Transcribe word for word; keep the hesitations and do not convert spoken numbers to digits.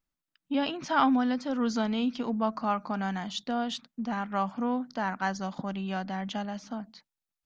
یا این تعاملات روزانه‌ای که او با کارکنانش داشت، در راهرو، در غذاخوری یا در جلسات.